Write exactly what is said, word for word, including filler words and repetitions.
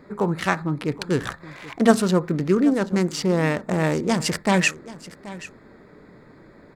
Daar kom ik graag nog een keer terug. En dat was ook de bedoeling, dat mensen uh, ja, zich thuis